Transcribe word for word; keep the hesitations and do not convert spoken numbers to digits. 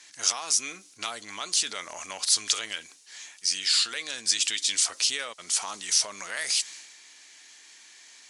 Rasen neigen manche dann auch noch zum Drängeln. Sie schlängeln sich durch den Verkehr, dann fahren die von rechts